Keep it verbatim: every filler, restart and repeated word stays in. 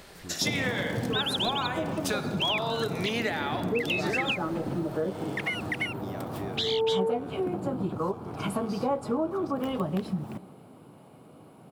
Cheater! That's why you took all the meat out. 가장 효율적이고 가성비가 좋은 홍보를 원하십니다.